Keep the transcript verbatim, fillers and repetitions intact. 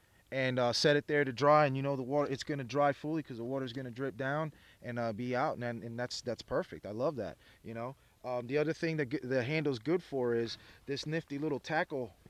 and uh, set it there to dry. And you know the water, it's going to dry fully because the water is going to drip down and uh, be out, and and that's that's perfect. I love that. You know, um, the other thing that the handle's good for is this nifty little tackle